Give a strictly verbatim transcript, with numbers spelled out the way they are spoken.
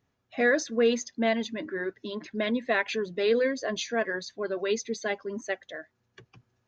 Harris Waste Management Group, Incorporated manufactures balers and shredders for the waste recycling sector.